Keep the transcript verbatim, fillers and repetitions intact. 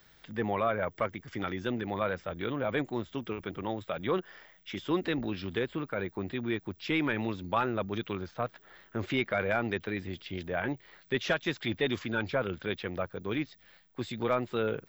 demolarea, practic finalizăm demolarea stadionului, avem constructori pentru nou stadion și suntem județul care contribuie cu cei mai mulți bani la bugetul de stat în fiecare an de treizeci și cinci de ani. Deci și acest criteriu financiar îl trecem, dacă doriți. Cu siguranță